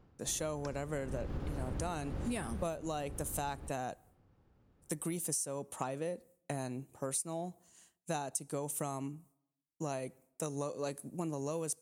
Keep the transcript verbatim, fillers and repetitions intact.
the show, whatever that, you know, I've done. Yeah. But like the fact that the grief is so private and personal that to go from like the low, like one of the lowest